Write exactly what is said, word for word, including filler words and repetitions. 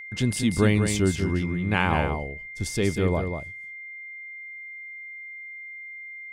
emergency brain, brain surgery, surgery now to save, to save their, life. their life.